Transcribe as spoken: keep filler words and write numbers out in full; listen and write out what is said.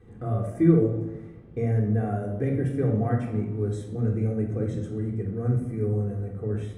uh, fuel. And uh, Bakersfield March Meet was one of the only places where you could run fuel, and then of course